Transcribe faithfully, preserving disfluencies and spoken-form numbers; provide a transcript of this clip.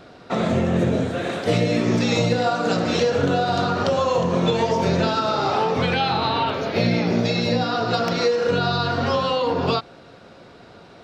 Un día la tierra no comerá, comerá. Un día la tierra no va.